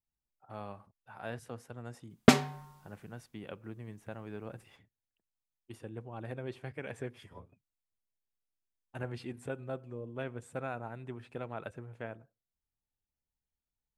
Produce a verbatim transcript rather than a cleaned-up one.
اه لسه، بس انا ناسي. انا في ناس بيقابلوني من ثانوي دلوقتي بيسلموا على هنا، مش فاكر اساميهم. انا مش انسان ندل والله، بس انا انا عندي مشكله مع الاسامي فعلا.